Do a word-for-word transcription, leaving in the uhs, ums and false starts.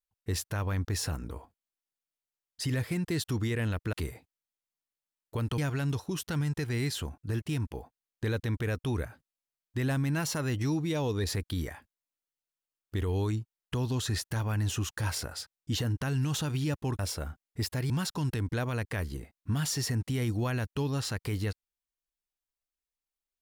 estaba empezando. Si la gente estuviera en la playa, cuanto y hablando justamente de eso, del tiempo, de la temperatura, de la amenaza de lluvia o de sequía. Pero hoy todos estaban en sus casas y Chantal no sabía por qué casa estaría. Más contemplaba la calle, más se sentía igual a todas aquellas